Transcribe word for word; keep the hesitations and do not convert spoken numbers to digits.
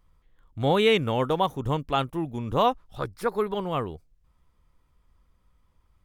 মই এই নৰ্দমা শোধন প্লাণ্টটোৰ গোন্ধ সহ্য কৰিব নোৱাৰোঁ।